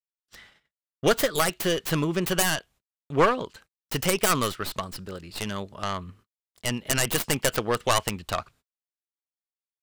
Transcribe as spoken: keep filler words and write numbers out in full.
What's it like to, to move into that world, to take on those responsibilities, you know? Um, and, and I just think that's a worthwhile thing to talk about.